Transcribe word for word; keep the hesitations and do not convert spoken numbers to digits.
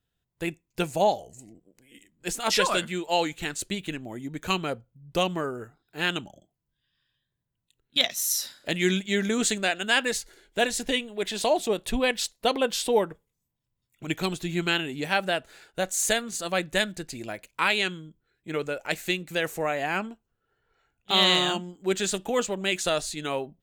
they devolve. It's not sure. just that you, oh, you can't speak anymore. You become a dumber animal. Yes. And you're you're losing that. And that is that is the thing, which is also a two-edged, double-edged sword when it comes to humanity. You have that that sense of identity. Like, I am, you know, that I think, therefore I am. Yeah. Um, which is, of course, what makes us, you know,